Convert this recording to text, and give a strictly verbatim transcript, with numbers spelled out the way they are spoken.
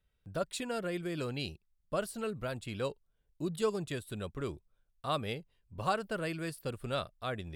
దక్షిణ రైల్వేలోని పర్సనల్ బ్రాంచీలో ఉద్యోగం చేస్తున్నప్పుడు ఆమె భారత రైల్వేస్ తరఫున ఆడింది.